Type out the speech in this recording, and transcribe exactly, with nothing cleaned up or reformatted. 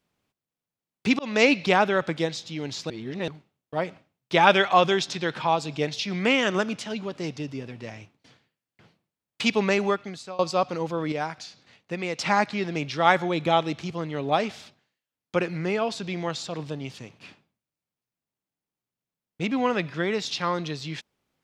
People may gather up against you and slay you, right? Gather others to their cause against you. Man, let me tell you what they did the other day. People may work themselves up and overreact. They may attack you. They may drive away godly people in your life. But it may also be more subtle than you think. Maybe one of the greatest challenges you